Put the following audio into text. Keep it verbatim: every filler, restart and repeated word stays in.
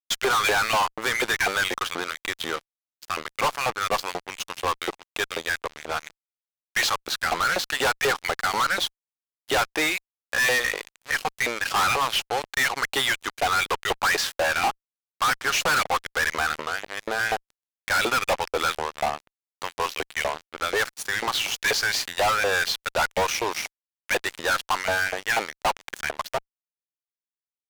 Σπυρανδιανό, Δημήτρη Κανέλη, Κωνσταντίνο Κίτσιο στα μικρόφωνα, δυνατά στο Δομοπούλου Κονσόλα του ήχου και τον Γιάννη Παπαδάκη πίσω από τις κάμερες. Και γιατί έχουμε κάμερες? Γιατί ε, έχω την χαρά να σας πω ότι έχουμε και YouTube κανάλι το οποίο πάει σφαίρα. Πάει πιο σφαίρα από ό,τι περιμέναμε. Είναι καλύτερα τα αποτελέσματα των προσδοκιών. Δηλαδή αυτή τη στιγμή είμαστε στους τέσσερις χιλιάδες πεντακόσιους, πέντε χιλιάδες πάμε Γιάννη, κάπου εκεί θα είμαστε.